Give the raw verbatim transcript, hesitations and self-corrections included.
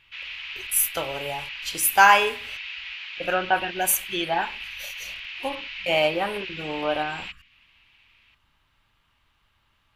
Storia, ci stai? Sei pronta per la sfida? Ok, allora.